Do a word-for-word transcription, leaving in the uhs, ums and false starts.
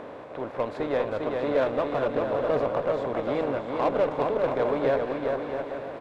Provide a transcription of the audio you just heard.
الفرنسية إن تركيا نقلت المرتزقة السوريين عبر الخطوط الجوية